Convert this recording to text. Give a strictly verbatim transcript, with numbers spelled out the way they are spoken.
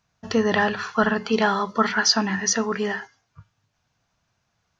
La catedral fue retirado por razones de seguridad.